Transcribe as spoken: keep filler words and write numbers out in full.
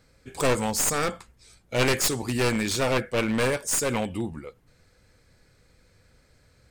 Épreuve en simple, Alex O'Brien et Jared Palmer, celle en double.